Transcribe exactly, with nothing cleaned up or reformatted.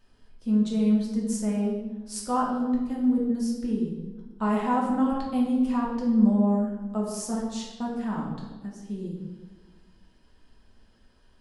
King James did say, Scotland can witness be, I have not any captain more of such account as he.